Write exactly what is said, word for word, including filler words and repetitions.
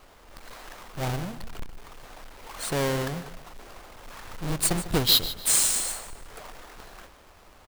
One, four, need some patience.